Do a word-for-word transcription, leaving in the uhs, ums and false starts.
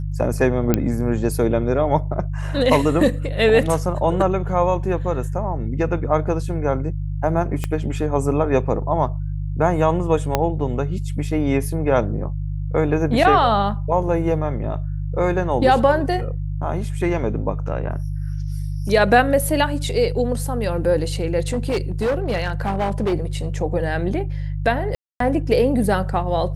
Sen sevmiyorsun böyle İzmirce söylemleri ama alırım. Ondan Evet. sonra onlarla bir kahvaltı yaparız, tamam mı? Ya da bir arkadaşım geldi, hemen üç beş bir şey hazırlar yaparım. Ama ben yalnız başıma olduğumda hiçbir şey yiyesim gelmiyor. Öyle de bir şey var. Ya Vallahi yemem ya. Öğlen oldu ya şimdi. ben de Ha, hiçbir şey yemedim bak daha yani. Ya ben mesela hiç e, umursamıyorum böyle şeyler. Çünkü diyorum ya, yani kahvaltı benim için çok önemli. Ben özellikle en güzel kahvaltı